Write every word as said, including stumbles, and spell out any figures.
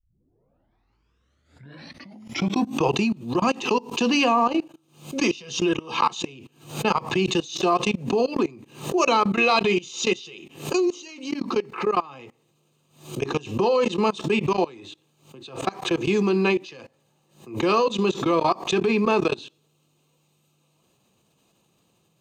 To the body, right hook to the eye. Vicious little hussy. Now Peter started bawling. What a bloody sissy. Who said you could cry? Because boys must be boys. It's a fact of human nature. And girls must grow up to be mothers.